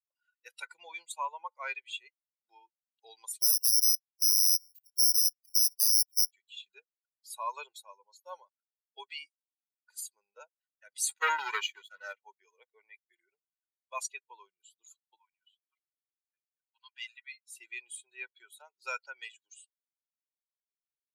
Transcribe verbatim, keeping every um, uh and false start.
Ya takıma uyum sağlamak ayrı bir şey. Bu olması gereken bir e, gerekiyor kişide. Sağlarım sağlamasını ama hobi kısmında yani bir sporla uğraşıyorsan eğer hobi olarak örnek veriyorum. Basketbol oynuyorsundur, futbol oynuyorsundur. Bunu belli bir seviyenin üstünde yapıyorsan zaten mecbursun.